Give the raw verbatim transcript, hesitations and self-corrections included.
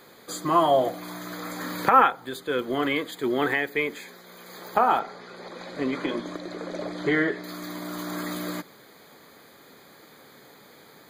Small pipe, just a one inch to one half inch pipe, and you can hear it